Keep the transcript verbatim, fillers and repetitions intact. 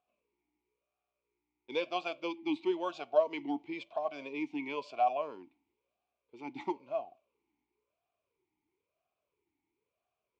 And that, those, those three words have brought me more peace probably than anything else that I learned. Because I don't know.